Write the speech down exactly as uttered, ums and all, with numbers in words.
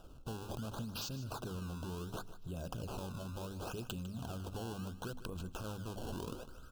There was nothing sinister in the voice, yet I felt my body shaking as though in the grip of a terrible horror.